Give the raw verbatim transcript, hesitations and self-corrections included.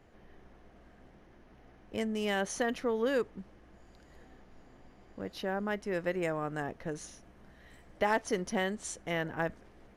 in the uh, central loop, which uh, I might do a video on that because that's intense, and I've